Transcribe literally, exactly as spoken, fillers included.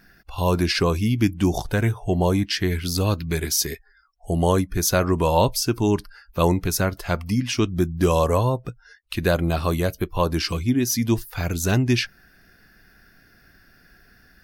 پادشاهی به دختر همای چهرزاد برسه. همای پسر رو به آب سپرد و اون پسر تبدیل شد به داراب که در نهایت به پادشاهی رسید و فرزندش